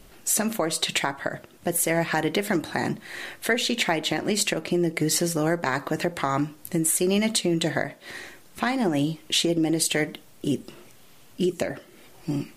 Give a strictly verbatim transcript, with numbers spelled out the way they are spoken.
some forced to trap her. But Sarah had a different plan. First she tried gently stroking the goose's lower back with her palm, then singing a tune to her. Finally, she administered e- ether. Hmm.